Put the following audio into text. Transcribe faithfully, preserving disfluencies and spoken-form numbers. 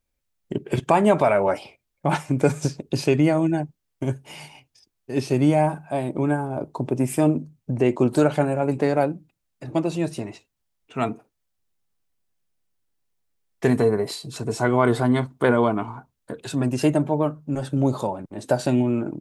España o Paraguay. Entonces, sería una, sería eh, una competición de cultura general integral. ¿Cuántos años tienes, Rolando? Treinta y tres. Se te salgo varios años, pero bueno, es veintiséis tampoco no es muy joven. Estás en un,